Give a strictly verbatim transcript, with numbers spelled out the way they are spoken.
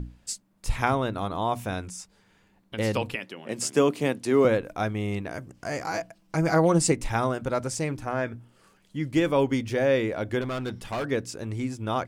talent on offense. And, and still can't do anything. And still can't do it. I mean, I I, I, I want to say talent, but at the same time, you give O B J a good amount of targets, and he's not